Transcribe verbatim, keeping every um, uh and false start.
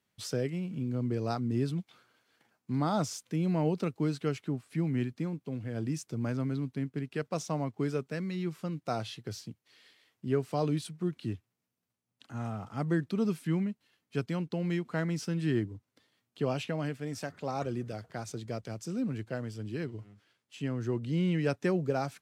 conseguem engambelar mesmo. Mas tem uma outra coisa que eu acho que o filme, ele tem um tom realista, mas ao mesmo tempo ele quer passar uma coisa até meio fantástica, assim. E eu falo isso porque a abertura do filme já tem um tom meio Carmen Sandiego, que eu acho que é uma referência clara ali da Caça de Gato e Rato. Vocês lembram de Carmen Sandiego? Uhum. Tinha um joguinho e até o gráfico